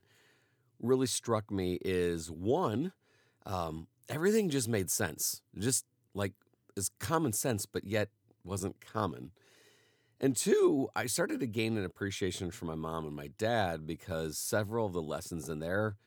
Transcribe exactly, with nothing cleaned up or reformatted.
really struck me is, one, um, everything just made sense. Just like is common sense, but yet wasn't common. And two, I started to gain an appreciation for my mom and my dad because several of the lessons in there